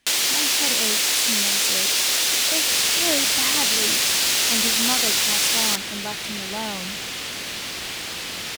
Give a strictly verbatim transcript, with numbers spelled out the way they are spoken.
My head ached immensely, ached very badly, and his mother passed on and left him alone.